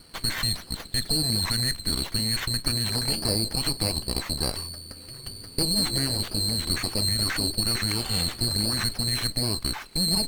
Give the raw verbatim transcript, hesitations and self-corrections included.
específicos e como os hemípteros têm esse mecanismo vocal projetado para sugar. Alguns membros comuns dessa família são, por exemplo, os pulmões e funis de plantas, um grupo